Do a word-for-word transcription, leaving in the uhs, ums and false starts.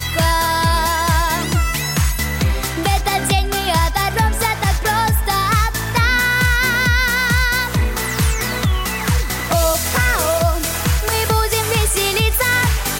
В этот день мы оторвемся так просто там. О-ха-о, мы будем веселиться,